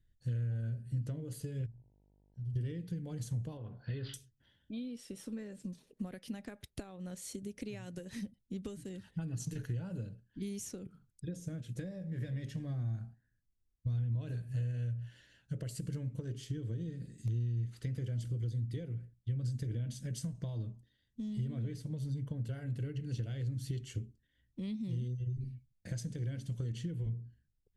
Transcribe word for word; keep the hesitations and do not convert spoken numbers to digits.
É, então você é do direito e mora em São Paulo, é isso? Isso, isso mesmo. Moro aqui na capital, nascida e criada. E você? Ah, nascida e criada? Isso. Interessante. Até me veio à mente uma, uma memória. É, eu participo de um coletivo aí e, que tem integrantes pelo Brasil inteiro e uma das integrantes é de São Paulo. E uma Uhum, vez fomos nos encontrar no interior de Minas Gerais, num sítio. uhum, E essa integrante do coletivo